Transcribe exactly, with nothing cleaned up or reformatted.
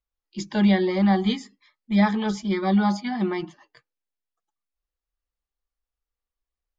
Historian lehen aldiz, diagnosi-ebaluazio emaitzak.